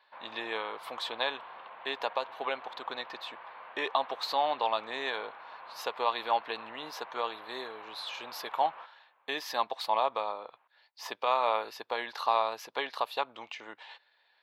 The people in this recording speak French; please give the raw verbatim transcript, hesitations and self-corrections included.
il est euh, fonctionnel et t'as pas de problème pour te connecter dessus. Et un pour cent dans l'année, euh, ça peut arriver en pleine nuit, ça peut arriver euh, je, je ne sais quand, et ces un pour cent là, bah, c'est pas, c'est pas ultra, c'est pas ultra fiable, donc tu